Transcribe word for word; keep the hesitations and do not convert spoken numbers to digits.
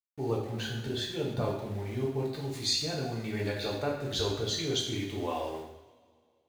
La concentració en tal comunió porta l'oficiant a un nivell exaltat d'exaltació espiritual.